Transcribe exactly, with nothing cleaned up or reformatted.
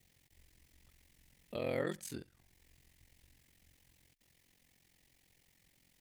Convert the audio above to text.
儿子